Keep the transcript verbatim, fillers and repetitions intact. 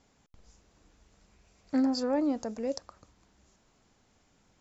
название таблеток